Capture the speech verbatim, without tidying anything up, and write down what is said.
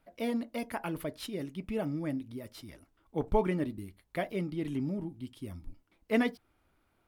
en eka aluf achiel gi piero ang'wen gi achiel. Opogre nyadidek ka en dier Limuru gi Kiambu. En